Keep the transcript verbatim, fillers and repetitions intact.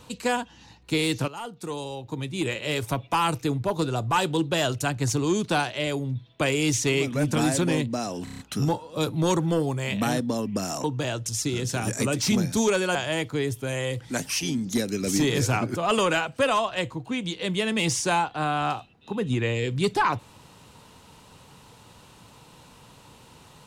che tra l'altro, come dire, è, fa parte un poco della Bible Belt, anche se lo Utah è un paese di tradizione mo, eh, mormone. Bible Belt. Bible Belt, sì, esatto. La cintura della eh, questa è la cinghia della Bibbia. Sì, esatto. Allora, però ecco, qui viene messa uh, come dire, vietato